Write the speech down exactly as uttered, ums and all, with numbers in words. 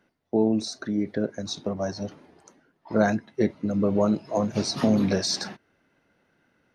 Pole's creator and supervisor, ranked it number one on his own list.